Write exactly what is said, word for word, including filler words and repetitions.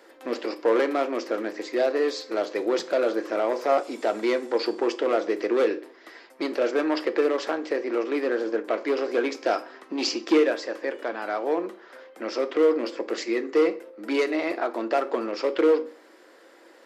nuestros problemas, nuestras necesidades, las de Huesca, las de Zaragoza y también, por supuesto, las de Teruel. Mientras vemos que Pedro Sánchez y los líderes del Partido Socialista ni siquiera se acercan a Aragón, nosotros, nuestro presidente, viene a contar con nosotros.